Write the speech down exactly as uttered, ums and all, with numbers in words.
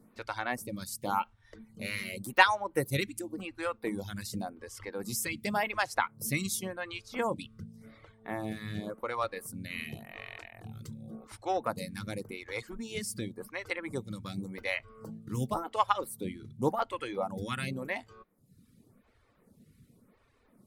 ちょっと話してました。えー、ギターを持ってテレビ局に行くよという話なんですけど、実際行ってまいりました。先週の日曜日。えー、これはですね、あの、福岡で流れている エフビーエス というですね、テレビ局の番組で、ロバートハウスという、ロバートというあのお笑いのね、